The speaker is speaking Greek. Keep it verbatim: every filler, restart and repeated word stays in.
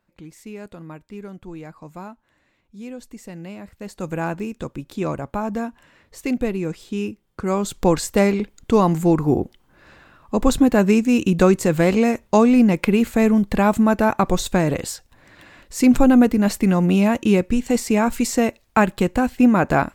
Εκκλησία των Μαρτύρων του Ιαχωβά, γύρω στις εννέα χθες το βράδυ, τοπική ώρα πάντα, στην περιοχή Κρος-Πορστέλ του Αμβούργου. Όπως μεταδίδει η Deutsche Welle, όλοι οι νεκροί φέρουν τραύματα από σφαίρες. Σύμφωνα με την αστυνομία, η επίθεση άφησε αρκετά θύματα